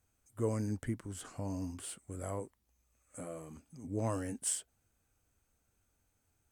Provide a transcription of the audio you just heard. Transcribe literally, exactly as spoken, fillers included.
going in people's homes without um, warrants,